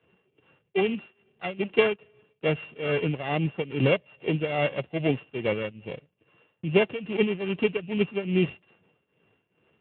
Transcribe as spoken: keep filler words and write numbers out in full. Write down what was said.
und ein Umfeld, das äh, im Rahmen von E L A B S unser Erprobungsträger werden soll. Und wer könnte die Universität der Bundeswehr nicht?